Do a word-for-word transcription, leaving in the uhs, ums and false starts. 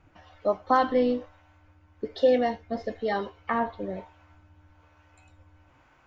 but probably became a marsupium after it.